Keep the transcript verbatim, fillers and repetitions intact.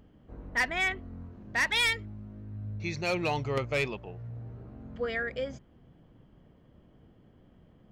Batman? Batman? He's no longer available. Where is...